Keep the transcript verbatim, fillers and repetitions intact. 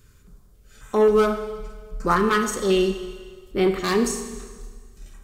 over one minus a then times